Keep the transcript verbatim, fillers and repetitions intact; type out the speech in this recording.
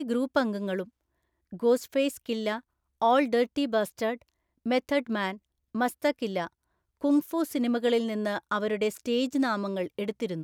Group അംഗങ്ങളും Ghostface കില്ല, all dirty bastard, Method മാൻ, മസ്ത കില്ല, kung ഫു സിനിമകളിൽ നിന്ന് അവരുടെ സ്റ്റേജ് നാമങ്ങൾ എടുത്തിരുന്നു.